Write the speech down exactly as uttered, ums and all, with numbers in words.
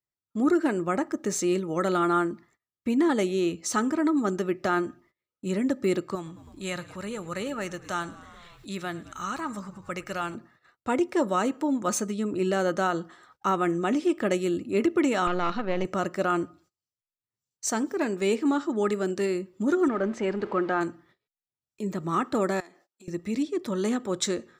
முருகன் வடக்கு திசையில் ஓடலானான். பின்னாலேயே சங்கரனும் வந்துவிட்டான். இரண்டு பேருக்கும் ஏறக்குறைய ஒரே வயதுதான். இவன் ஆறாம் வகுப்பு படிக்கிறான். படிக்க வாய்ப்பும் வசதியும் இல்லாததால் அவன் மளிகை கடையில் எடுபிடி ஆளாக வேலை பார்க்கிறான். சங்கரன் வேகமாக ஓடி வந்து முருகனுடன் சேர்ந்து கொண்டான். இந்த மாட்டோட இது பெரிய தொல்லையா போச்சு